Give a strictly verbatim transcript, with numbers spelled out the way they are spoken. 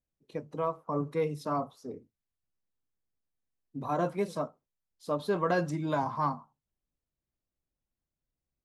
क्षेत्रफल के हिसाब से भारत के सब सबसे बड़ा जिला, हाँ।